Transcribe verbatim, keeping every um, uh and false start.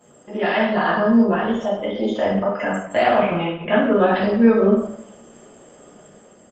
die Einladung, weil ich tatsächlich deinen Podcast selber schon eine ganze Weile höre.